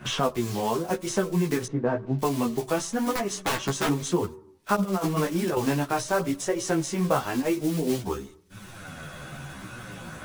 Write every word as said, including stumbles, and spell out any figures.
shopping mall at isang universidad upang magbukas ng mga espasyo sa lungsod, habang ang mga ilaw na nakasabit sa isang simbahan ay umuuboy.